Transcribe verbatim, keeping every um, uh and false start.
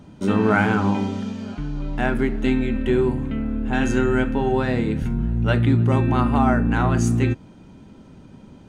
around. Everything you do has a ripple wave. Like you broke my heart, now I stick